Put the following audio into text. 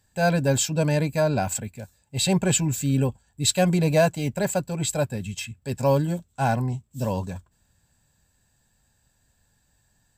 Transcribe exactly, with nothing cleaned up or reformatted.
tale dal Sud America all'Africa, e sempre sul filo di scambi legati ai tre fattori strategici: petrolio, armi, droga.